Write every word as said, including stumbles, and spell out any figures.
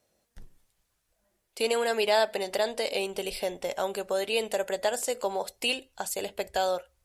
Tiene una mirada penetrante e inteligente, aunque podría interpretarse como hostil hacia el espectador.